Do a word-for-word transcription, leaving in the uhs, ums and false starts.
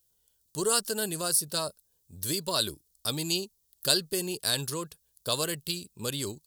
పురాతన నివాసిత ద్వీపాలు అమిని, కల్పేని ఆండ్రోట్, కవరట్టి మరియు